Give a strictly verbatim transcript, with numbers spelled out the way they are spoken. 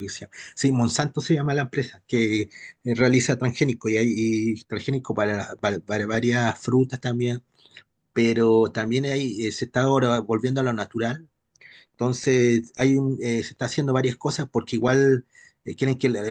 Sí, Monsanto se llama la empresa que eh, realiza transgénico y hay y transgénico para, para, para varias frutas también, pero también hay, eh, se está ahora volviendo a lo natural. Entonces, hay un, eh, se está haciendo varias cosas porque igual eh, quieren que la-